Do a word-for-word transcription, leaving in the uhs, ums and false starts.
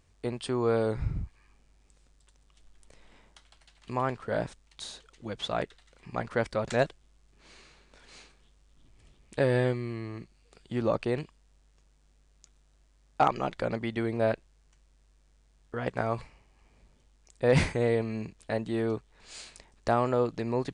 into a Minecraft website, minecraft dot net. Um, you log in. I'm not gonna be doing that right now. um, and you download the multi